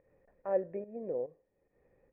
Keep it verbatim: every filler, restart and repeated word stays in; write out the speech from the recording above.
albino